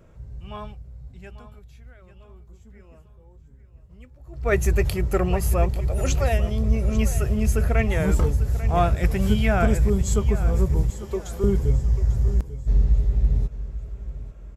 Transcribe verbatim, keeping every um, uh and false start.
Мам, я Мам, только вчера его новый купила. Не покупайте такие тормоза, потому что они не, не, не сохраняют. А, это не я. Три с половиной часа кофе назад был, только что это.